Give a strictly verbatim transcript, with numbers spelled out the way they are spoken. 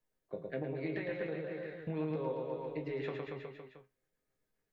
এবং এটাই আসলে মূলত এই যে সব